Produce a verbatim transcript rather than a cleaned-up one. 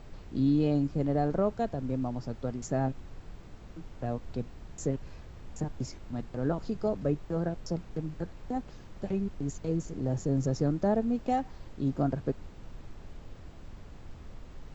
Y en General Roca también vamos a actualizar para que se servicio meteorológico, veintidós grados de temperatura, treinta y seis la sensación térmica. Y con respecto